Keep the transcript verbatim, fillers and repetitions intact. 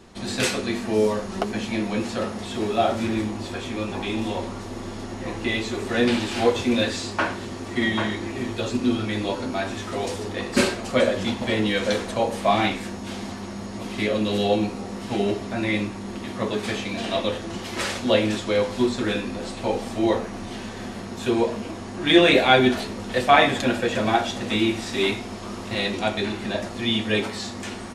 Specifically for fishing in winter, so that really means fishing on the main loch. Okay, so for anyone who's watching this who, who doesn't know the main loch at Madges Croft, it's quite a deep venue, about top five, okay, on the long pole, and then you're probably fishing another line as well, closer in this top four. So really I would, if I was going to fish a match today, say, um, I'd be looking at three rigs